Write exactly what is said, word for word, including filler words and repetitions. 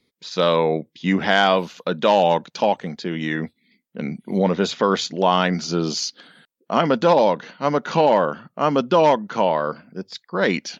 So you have a dog talking to you, and one of his first lines is, "I'm a dog. I'm a car. I'm a dog car." It's great.